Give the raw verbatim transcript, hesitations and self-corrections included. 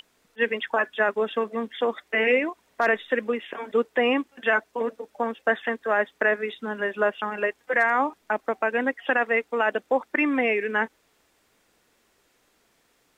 Dia vinte e quatro de agosto houve um sorteio para a distribuição do tempo, de acordo com os percentuais previstos na legislação eleitoral. A propaganda que será veiculada por primeiro na